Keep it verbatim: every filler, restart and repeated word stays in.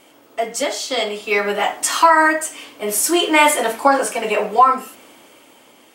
addition here with that tart and sweetness, and of course it's going to get warm